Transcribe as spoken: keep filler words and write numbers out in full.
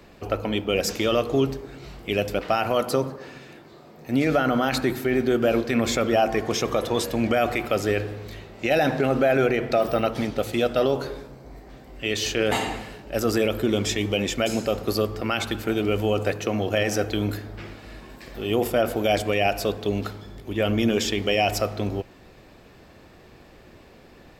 Amiből ez kialakult, illetve párharcok. Nyilván a második félidőben rutinosabb játékosokat hoztunk be, akik azért jelen pillanatban előrébb tartanak, mint a fiatalok, és ez azért a különbségben is megmutatkozott. A második félidőben volt egy csomó helyzetünk, jó felfogásba játszottunk, ugyan minőségben játszhattunk.